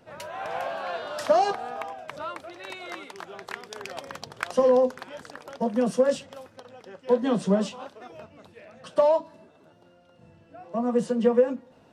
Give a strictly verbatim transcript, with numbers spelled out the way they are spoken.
Stop! Solo. Podniosłeś? Podniosłeś. Kto? Panowie sędziowie?